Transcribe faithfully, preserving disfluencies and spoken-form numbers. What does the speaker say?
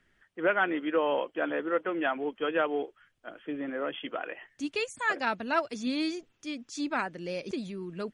ဒီဘက်ကနေပြီးတော့ပြန်လည်ပြီးတော့တုံ့ပြန်ဖို့ပြောကြဖို့စီစဉ်နေတော့ရှိပါတယ်ဒီကိစ္စကဘယ်လောက်အရေးကြီးပါသလဲ E U လုပ်